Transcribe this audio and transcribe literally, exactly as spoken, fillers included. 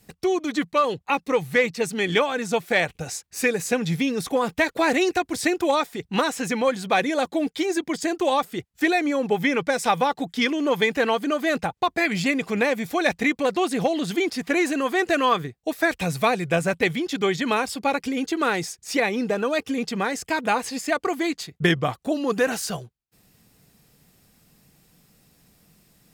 Tudo de pão! Aproveite as melhores ofertas. Seleção de vinhos com até quarenta por cento off. Massas e molhos Barilla com quinze por cento off. Filé mignon bovino peça a vácuo quilo noventa e nove reais e noventa centavos. Papel higiênico Neve folha tripla doze rolos vinte e três reais e noventa e nove centavos. Ofertas válidas até vinte e dois de março para Cliente Mais. Se ainda não é Cliente Mais, cadastre-se e aproveite. Beba com moderação.